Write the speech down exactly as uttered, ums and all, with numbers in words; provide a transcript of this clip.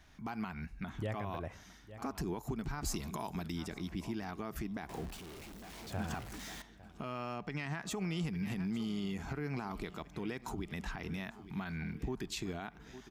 บ้านมันนะก็ก็ถือว่าคุณภาพเสียงก็ออกมาดีจาก อี พี ที่แล้วก็ฟีดแบ็กโอเคนะครับเออเป็นไงฮะช่วงนี้เห็นเห็นมีเรื่องราวเกี่ยวกับตัวเลขโควิดในไทยเนี่ยมันผู้ติดเชื้อ